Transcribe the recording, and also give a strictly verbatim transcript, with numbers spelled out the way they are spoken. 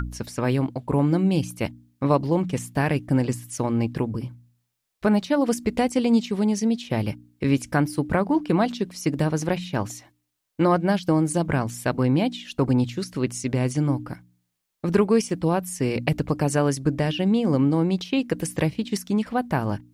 в своем укромном месте, в обломке старой канализационной трубы. Поначалу воспитатели ничего не замечали, ведь к концу прогулки мальчик всегда возвращался. Но однажды он забрал с собой мяч, чтобы не чувствовать себя одиноко. В другой ситуации это показалось бы даже милым, но мячей катастрофически не хватало,